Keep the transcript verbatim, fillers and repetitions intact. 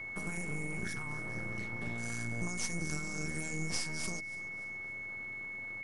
会上，陌生的人是否